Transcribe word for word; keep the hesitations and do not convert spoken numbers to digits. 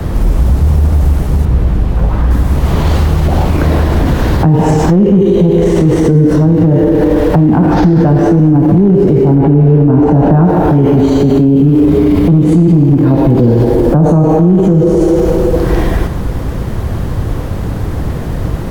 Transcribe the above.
Als Predigtext ist uns heute ein Abschnitt aus dem Matthäus-Evangelium aus der Bergpredigt gegeben, im siebenten Kapitel. Da sagt Jesus: